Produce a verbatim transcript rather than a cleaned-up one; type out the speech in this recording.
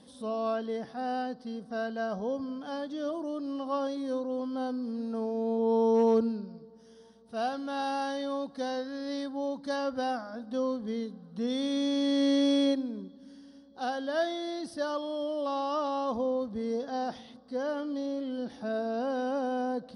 الصالحات فلهم أجر غير ممنون فما يكذبك بعد بالدين أليس الله بأحكم الحاكمين.